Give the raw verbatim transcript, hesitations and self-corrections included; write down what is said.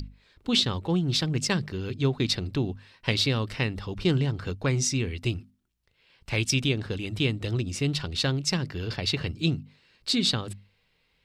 不少供应商的价格优惠程度还是要看投片量和关系而定。台积电和联电等领先厂商价格还是很硬，至少